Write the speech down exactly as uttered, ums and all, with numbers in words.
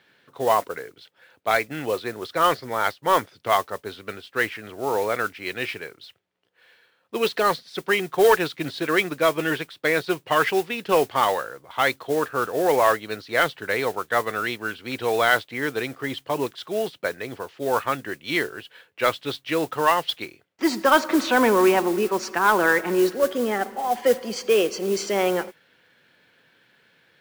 cooperatives. Biden was in Wisconsin last month to talk up his administration's rural energy initiatives. The Wisconsin Supreme Court is considering the governor's expansive partial veto power. The High Court heard oral arguments yesterday over Governor Evers' veto last year that increased public school spending for four hundred years. Justice Jill Karofsky. This does concern me where we have a legal scholar, and he's looking at all fifty states, and he's saying